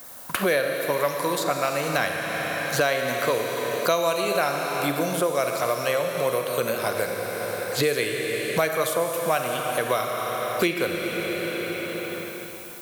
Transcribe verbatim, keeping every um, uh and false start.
Twelve प्रग्रामखौ साननानै नाय जाय नोंखौ गावारि रां बिबुं जगार खालामनायाव मदद होनो हागोन जेरै माइक्रसफ्ट मानि एबा कुइकन।